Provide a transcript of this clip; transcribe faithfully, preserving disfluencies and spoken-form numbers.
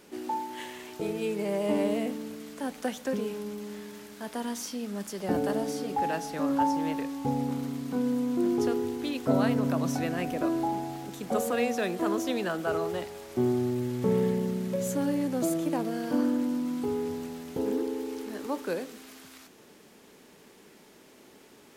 いいね。たった一人新しい街で新しい暮らしを始める。ちょっぴり怖いのかもしれないけど、きっとそれ以上に楽しみなんだろうね。そういうの好きだな。僕